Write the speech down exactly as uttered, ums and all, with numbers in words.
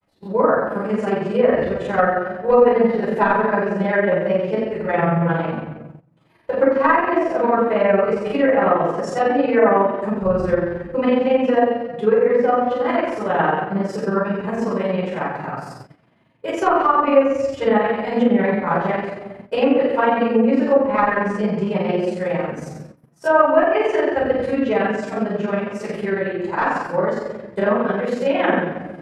work for his ideas, which are woven into the fabric of his narrative, they hit the ground running. The protagonist of Orfeo is Peter Ells, a seventy-year-old composer who maintains a do-it-yourself genetics lab in his suburban Pennsylvania tract house. It's a hobbyist genetic engineering project aimed at finding musical patterns in D N A strands. So what is it that the two gents from the Joint Security Task Force don't understand?